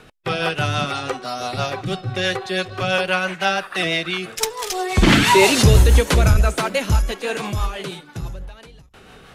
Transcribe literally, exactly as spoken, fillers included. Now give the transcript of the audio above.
ਪਰਾਂਦਾ ਗੁੱਤ ਚ ਪਰਾਂਦਾ ਤੇਰੀ ਤੇਰੀ ਗੁੱਤ ਚ ਪਰਾਂਦਾ ਸਾਡੇ ਹੱਥ ਚ ਰੁਮਾਲ ਨੀ।